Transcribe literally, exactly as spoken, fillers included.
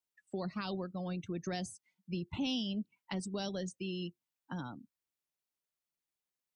for how we're going to address the pain as well as the um,